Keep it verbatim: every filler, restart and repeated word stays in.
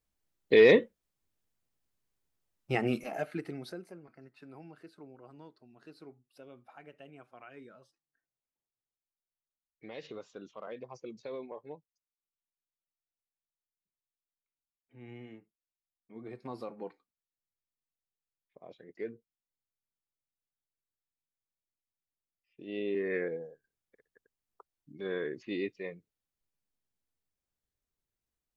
ايه. يعني قفلة المسلسل ما كانتش ان هم خسروا مراهنات، هم خسروا بسبب حاجة تانية فرعية اصلا. ماشي، بس الفرعية دي حصلت بسبب المراهنات. امم وجهة نظر برضه. فعشان كده في في ايه تاني؟